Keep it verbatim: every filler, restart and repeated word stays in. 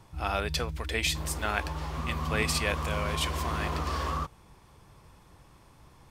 Uh, the teleportation's not in place yet, though, as you'll find.